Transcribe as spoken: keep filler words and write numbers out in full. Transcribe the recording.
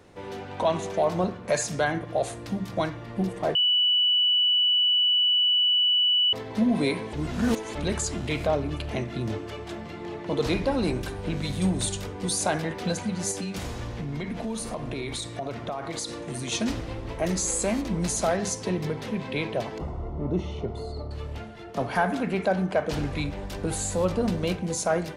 Conformal S-band of two point two five, two-way multiplex data link antenna. Now the data link will be used to simultaneously receive mid-course updates on the target's position and send missiles telemetry data to the ships. Now having a data link capability will further make missile